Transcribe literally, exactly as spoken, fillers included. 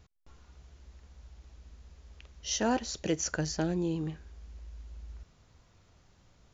шар с предсказаниями